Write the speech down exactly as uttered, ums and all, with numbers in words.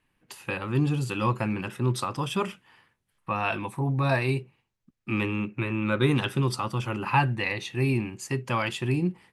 في افنجرز اللي هو كان من ألفين وتسعتاشر. فالمفروض بقى ايه، من من ما بين ألفين وتسعتاشر لحد ألفين وستة وعشرين